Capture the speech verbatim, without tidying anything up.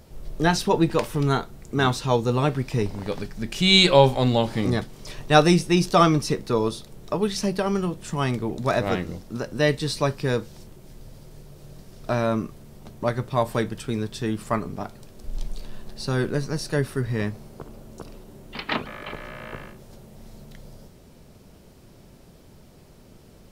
That's what we got from that mouse hole, the library key. We got the the key of unlocking. Yeah. Now these these diamond tip doors. Oh, would you say diamond or triangle? Whatever. Triangle. They're just like a um like a pathway between the two, front and back. So let's let's go through here.